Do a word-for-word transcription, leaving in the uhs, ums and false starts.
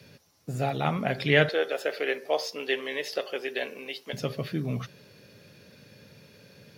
Salam erklärte, dass er für den Posten den Ministerpräsidenten nicht mehr zur Verfügung steht.